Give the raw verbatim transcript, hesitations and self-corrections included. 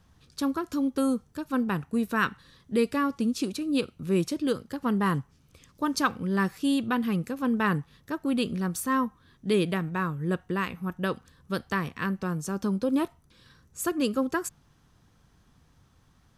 trong các thông tư, các văn bản quy phạm, đề cao tính chịu trách nhiệm về chất lượng các văn bản. Quan trọng là khi ban hành các văn bản, các quy định làm sao để đảm bảo lập lại hoạt động vận tải an toàn giao thông tốt nhất. Xác định công tác